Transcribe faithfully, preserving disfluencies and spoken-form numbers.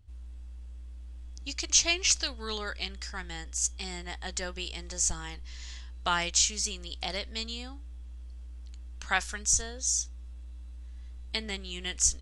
You can change the ruler increments in Adobe InDesign by choosing the Edit menu, Preferences, and then Units and